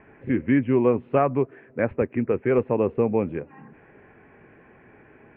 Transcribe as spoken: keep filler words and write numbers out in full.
Esse vídeo lançado nesta quinta-feira. Saudação, bom dia.